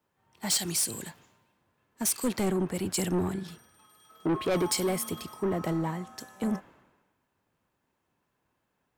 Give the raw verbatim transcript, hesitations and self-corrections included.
Lasciami sola. Ascolta e rompere i germogli. Un piede celeste ti culla dall'alto e un